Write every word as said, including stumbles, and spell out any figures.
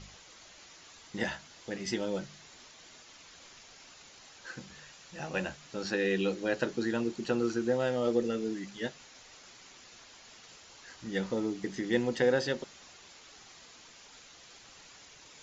Ya, buenísimo, igual. Ya, buena. Entonces lo, voy a estar cocinando escuchando ese tema y me voy a acordar de ti, ¿ya? Ya, Joaco, que estés bien, muchas gracias.